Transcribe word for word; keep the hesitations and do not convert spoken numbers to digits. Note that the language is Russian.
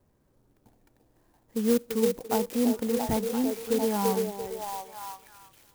ютуб один плюс один сериал